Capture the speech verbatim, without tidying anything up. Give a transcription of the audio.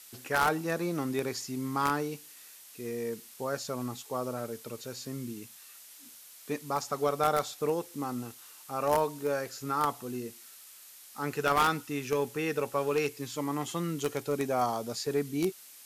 Il Cagliari non diresti mai che può essere una squadra retrocessa in B. Basta guardare a Strootman, a Rog ex Napoli, anche davanti João Pedro, Pavoletti, insomma non sono giocatori da, da Serie B.